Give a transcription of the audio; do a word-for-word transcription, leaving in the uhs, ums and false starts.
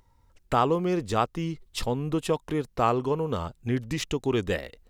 তালমের জাতি ছন্দ চক্রের তাল গণনা নির্দিষ্ট করে দেয়।